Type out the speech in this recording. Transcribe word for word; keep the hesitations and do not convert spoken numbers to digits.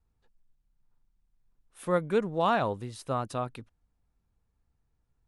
For a good while these thoughts occupied